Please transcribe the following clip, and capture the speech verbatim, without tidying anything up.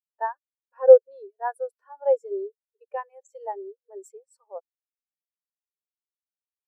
दा भारतनि राजस्थान रायजोनि बीकानेर जिल्लानि मोनसे सहर।